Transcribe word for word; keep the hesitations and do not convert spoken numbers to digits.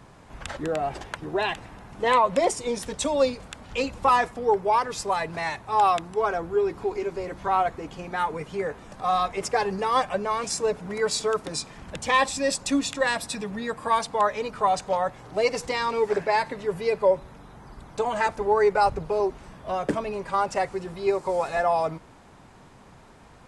your, uh, your rack. Now, this is the Thule eight five four water slide mat. Um, what a really cool, innovative product they came out with here. Uh, it's got a non a non-slip rear surface. Attach this two straps to the rear crossbar, any crossbar. Lay this down over the back of your vehicle. Don't have to worry about the boat uh, coming in contact with your vehicle at all.